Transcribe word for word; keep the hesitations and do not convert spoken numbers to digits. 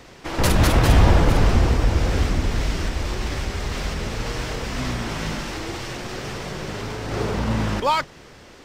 Block!